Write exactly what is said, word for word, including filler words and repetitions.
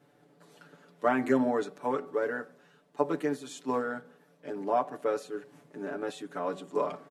Brian Gilmore is a poet, writer, public interest lawyer, and law professor in the M S U College of Law.